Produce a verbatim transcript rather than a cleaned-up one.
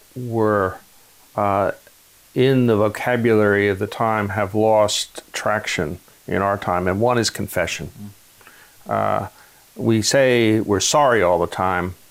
were uh, in the vocabulary of the time have lost traction in our time, and one is confession. Mm. Uh, we say we're sorry all the time,